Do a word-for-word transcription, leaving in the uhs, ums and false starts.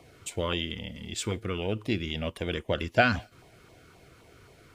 i suoi, i suoi prodotti di notevole qualità.